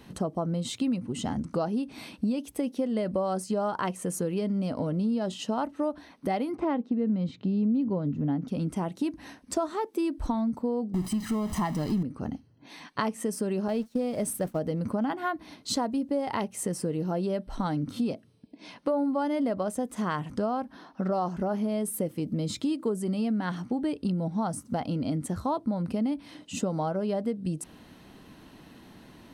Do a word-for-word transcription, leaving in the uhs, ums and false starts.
توپا مشکی میپوشند. گاهی یک تکه لباس یا اکسسوری نئونی یا شارپ رو در این ترکیب مشکی میگنجونند که این ترکیب تا حدی پانک و گوتیک رو تداعی میکنه. اکسسوری هایی که استفاده میکنن هم شبیه به اکسسوری های پانکیه. به عنوان لباس طرحدار، راه راه سفید مشکی گزینه محبوب ایمو هاست و این انتخاب ممکنه شما رو یاد بیت